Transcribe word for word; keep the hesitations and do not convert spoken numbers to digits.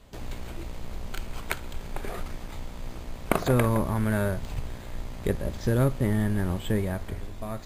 So I'm gonna get that set up and then I'll show you after. The box